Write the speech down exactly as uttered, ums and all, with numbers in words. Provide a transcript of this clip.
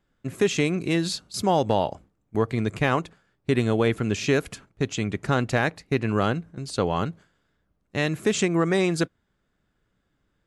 And fishing is small ball, working the count, hitting away from the shift, pitching to contact, hit and run, and so on. And fishing remains a